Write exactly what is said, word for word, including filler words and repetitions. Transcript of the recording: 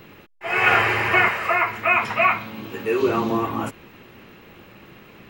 The new Elma